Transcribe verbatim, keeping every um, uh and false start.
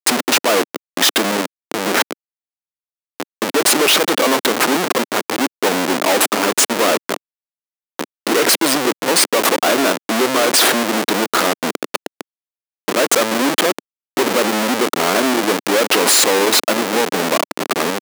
die Stimmung belüftet. Und jetzt überschattet auch noch der Film von Paketbomben den aufgeheizten Wahlkampf. Die exklusive Post war vor allem an ehemals führende Demokraten gerichtet. Bereits am Montag wurde bei dem liberalen Milliardär George Soros eine Rohrbombe abgefangen,